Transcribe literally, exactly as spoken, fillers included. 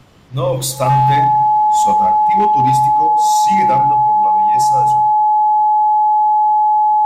No obstante, su atractivo turístico sigue dando por la belleza de su entorno.